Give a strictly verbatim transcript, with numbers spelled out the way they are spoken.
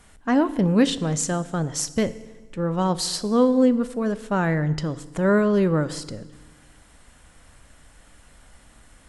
I often wished myself on the spit to revolve slowly before the fire until thoroughly roasted.